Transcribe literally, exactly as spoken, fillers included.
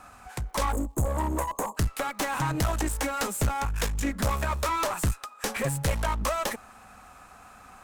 Corre como que a guerra não descansa. De Grove a balas, respeita a banca.